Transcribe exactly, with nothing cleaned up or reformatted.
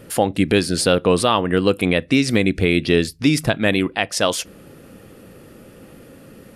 funky business that goes on when you're looking at these many pages, these t- many Excel